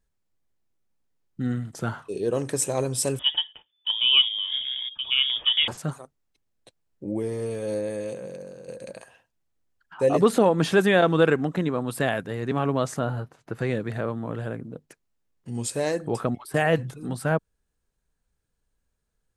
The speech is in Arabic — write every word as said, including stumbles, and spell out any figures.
امم صح. ايران كاس العالم السنه اللي صح. فاتت. و تالت. بص، هو مش لازم يبقى مدرب، ممكن يبقى مساعد. هي دي معلومة اصلا هتتفاجئ بيها اول ما اقولها لك دلوقتي. مساعد. هو كان مساعد مساعد.